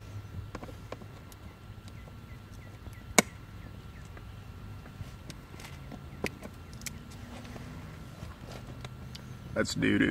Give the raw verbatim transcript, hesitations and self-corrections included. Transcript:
That's doo-doo.